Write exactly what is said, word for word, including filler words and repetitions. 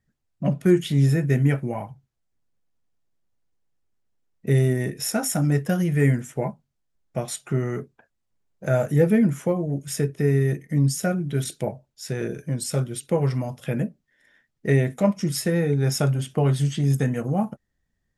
On peut utiliser des miroirs. Et ça, ça m'est arrivé une fois parce que euh, il y avait une fois où c'était une salle de sport. C'est une salle de sport où je m'entraînais. Et comme tu le sais, les salles de sport, ils utilisent des miroirs.